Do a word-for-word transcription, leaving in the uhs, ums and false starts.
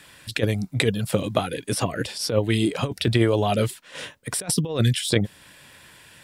getting good info about it is hard. So we hope to do a lot of accessible and interesting